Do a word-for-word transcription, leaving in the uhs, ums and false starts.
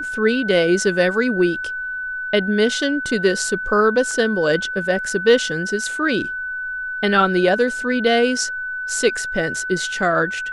three days of every week. Admission to this superb assemblage of exhibitions is free, and on the other three days, sixpence is charged.